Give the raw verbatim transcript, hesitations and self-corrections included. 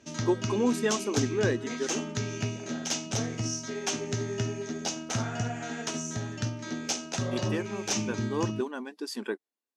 ¿Cómo, cómo se llama esa película de Jim Carrey? Eterno resplandor de una mente sin recuerdos.